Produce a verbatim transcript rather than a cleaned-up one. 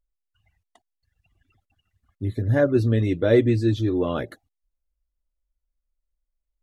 You can have as many babies as you like.